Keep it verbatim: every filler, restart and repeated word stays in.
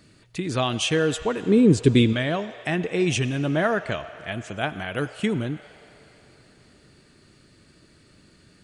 Tizon shares what it means to be male and Asian in America, and for that matter, human